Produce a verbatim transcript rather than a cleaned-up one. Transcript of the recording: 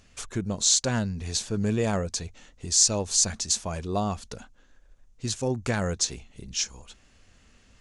could not stand his familiarity, his self-satisfied laughter, his vulgarity, in short.